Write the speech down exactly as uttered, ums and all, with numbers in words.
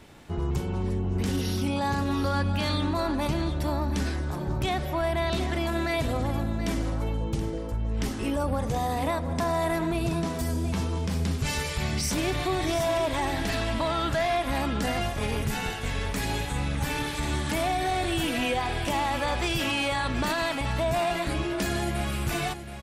Vigilando aquel momento, aunque fuera el primero, y lo guardara para mí. Si pudiera volver a nacer, te vería cada día amanecer.